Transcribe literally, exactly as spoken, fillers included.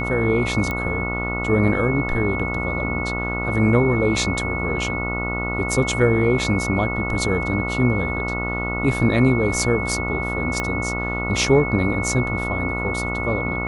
variations occur during an early period of development, having no relation to reversion, yet such variations might be preserved and accumulated, if in any way serviceable, for instance, in shortening and simplifying the course of development.